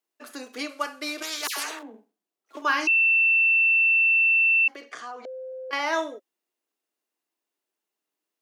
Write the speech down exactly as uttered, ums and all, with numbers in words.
หนังสือพิมพ์วันนี้ไม่ยังทำไมเป็นข่าวแล้ว